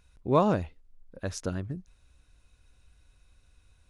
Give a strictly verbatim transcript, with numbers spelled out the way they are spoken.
Why? asked Diamond.